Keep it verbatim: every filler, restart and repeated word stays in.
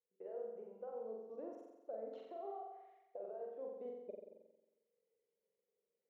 Biraz dinde anlatılıyor sanki ama ya ben çok bilmiyorum.